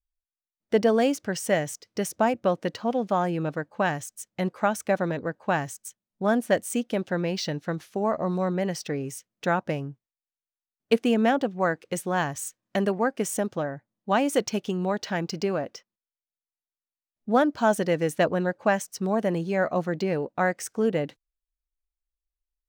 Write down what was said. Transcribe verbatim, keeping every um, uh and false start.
The delays persist despite both the total volume of requests and cross-government requests, ones that seek information from four or more ministries, dropping. If the amount of work is less, and the work is simpler, why is it taking more time to do it? One positive is that when requests more than a year overdue are excluded